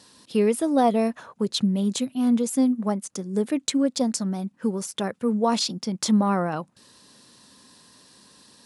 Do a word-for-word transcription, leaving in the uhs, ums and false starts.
Here is a letter which Major Anderson once delivered to a gentleman who will start for Washington tomorrow.